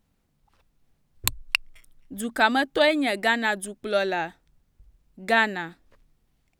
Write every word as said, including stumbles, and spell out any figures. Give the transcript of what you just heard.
Du ka me tɔe nye Ghana dukplɔla? Ghana.